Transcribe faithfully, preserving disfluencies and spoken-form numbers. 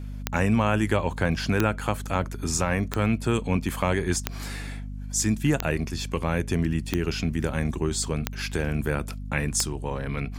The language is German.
einmaliger, auch kein schneller Kraftakt sein könnte. Und die Frage ist, sind wir eigentlich bereit, dem Militärischen wieder einen größeren Stellenwert einzuräumen?